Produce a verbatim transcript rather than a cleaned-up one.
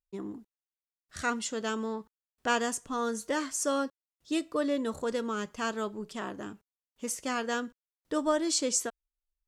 زندگیمون. خم شدم و بعد از پانزده سال یک گل نخود معطر را بو کردم. حس کردم دوباره شش سال